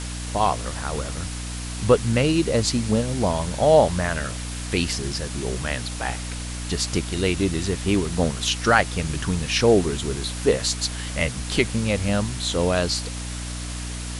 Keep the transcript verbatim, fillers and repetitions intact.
father, however, but made as he went along all manner of faces at the old man's back, gesticulated as if he were going to strike him between the shoulders with his fists, and kicking at him so as to